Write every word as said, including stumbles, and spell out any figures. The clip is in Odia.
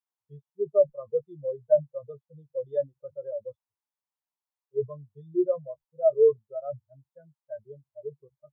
ବିସ୍ତୃତ ପ୍ରଗତି ମଇଦାନ ପ୍ରଦର୍ଶନୀ ପଡ଼ିଆ ନିକଟରେ ଅବସ୍ଥିତ ଏବଂ ଦିଲ୍ଲୀର ମଥୁରା ରୋଡ୍ ଦ୍ୱାରା ଧ୍ୟାନଚାନ୍ଦ ଷ୍ଟାଡିୟମ ଠାରୁ ପୃଥକ